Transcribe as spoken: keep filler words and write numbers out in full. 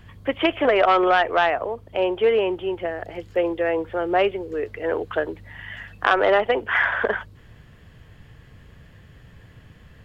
particularly on light rail, and Julie Angenta has been doing some amazing work in Auckland. Um, and I think